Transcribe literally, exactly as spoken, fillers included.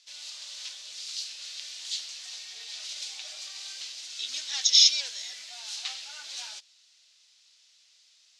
He knew how to shear them.